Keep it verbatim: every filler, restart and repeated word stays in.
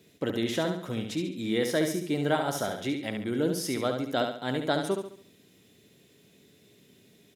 प्रदेशांत खंयचींय ई.एस.आय.सी. केंद्रां आसा जीं ॲम्ब्युलन्स सेवा दितात आनी तांचो